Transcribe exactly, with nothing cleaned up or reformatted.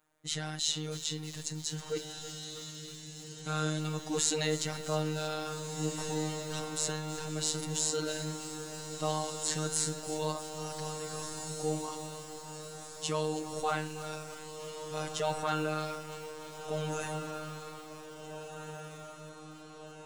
下《西游记》里的真智慧。呃，那么故事呢讲到了悟空、唐僧他们师徒四人到车迟国啊，到那个皇宫啊，交换了啊，交换了公文。